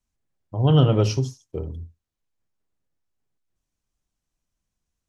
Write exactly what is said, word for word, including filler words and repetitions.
هو انا أنا بشوف